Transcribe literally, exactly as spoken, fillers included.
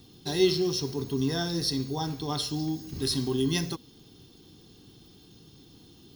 a ellos oportunidades en cuanto a su desenvolvimiento.